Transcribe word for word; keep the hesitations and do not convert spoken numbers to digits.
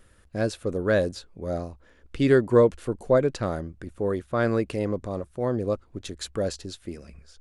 As for the reds, well, Peter groped for quite a time before he finally came upon a formula which expressed his feelings.